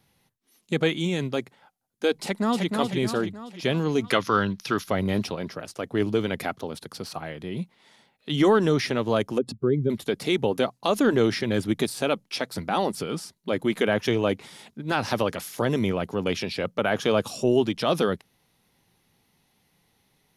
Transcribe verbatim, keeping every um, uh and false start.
Yeah, but Ian, like the technology companies are generally governed through financial interest. Like we live in a capitalistic society. Your notion of like, let's bring them to the table. The other notion is we could set up checks and balances. Like we could actually like not have like a frenemy like relationship, but actually like hold each other